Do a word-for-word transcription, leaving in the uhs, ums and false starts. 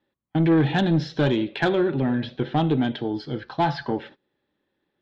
Under Henin's study, Keller learned the fundamentals of classical